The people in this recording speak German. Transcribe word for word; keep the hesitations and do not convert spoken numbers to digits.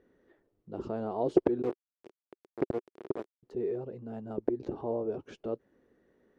Nach einer Ausbildung arbeitete er in einer Bildhauerwerkstatt.